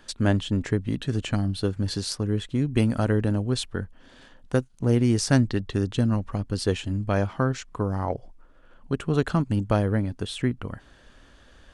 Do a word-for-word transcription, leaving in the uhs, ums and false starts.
mentioned tribute to the charms of Missus Sliderskew being uttered in a whisper, that lady assented to the general proposition by a harsh growl, which was accompanied by a ring at the street door.